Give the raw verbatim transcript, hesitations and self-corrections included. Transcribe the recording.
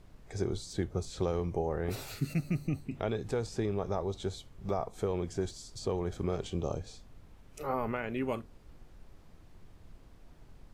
because it was super slow and boring. And it does seem like that was just, that film exists solely for merchandise. Oh man, you want